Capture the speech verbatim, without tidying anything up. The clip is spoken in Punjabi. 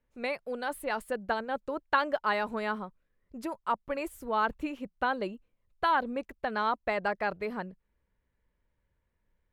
ਮੈਂ ਉਨ੍ਹਾਂ ਸਿਆਸਤਦਾਨਾਂ ਤੋਂ ਤੰਗ ਆਇਆ ਹੋਇਆ ਹਾਂ ਜੋ ਆਪਣੇ ਸੁਆਰਥੀ ਹਿੱਤਾਂ ਲਈ ਧਾਰਮਿਕ ਤਣਾਅ ਪੈਦਾ ਕਰਦੇ ਹਨ।